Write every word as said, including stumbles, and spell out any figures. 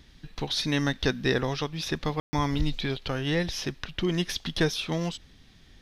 pour Cinema quatre D. Alors aujourd'hui c'est pas vraiment un mini tutoriel, c'est plutôt une explication